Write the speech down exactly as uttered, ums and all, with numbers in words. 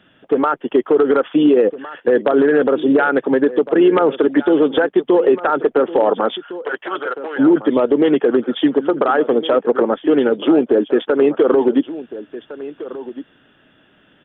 tematiche, coreografie, eh, ballerine brasiliane, come detto prima, un strepitoso gettito e tante performance. Per chiudere poi l'ultima domenica, il venticinque febbraio, quando c'è la proclamazione in aggiunta al testamento e il rogo di